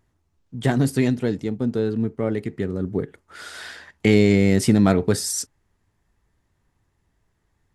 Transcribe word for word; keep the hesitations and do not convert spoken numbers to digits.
Ya no estoy dentro del tiempo, entonces es muy probable que pierda el vuelo. Eh, sin embargo, pues